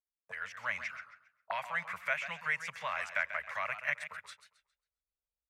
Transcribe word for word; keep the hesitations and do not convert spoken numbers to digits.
There's Grainger, offering professional-grade supplies backed by product experts.